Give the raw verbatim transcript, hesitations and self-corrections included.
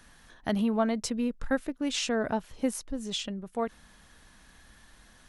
and he wanted to be perfectly sure of his position before